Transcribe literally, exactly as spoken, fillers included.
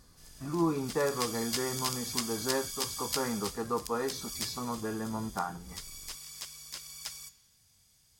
Lui interroga il demone sul deserto scoprendo che dopo esso ci sono delle montagne.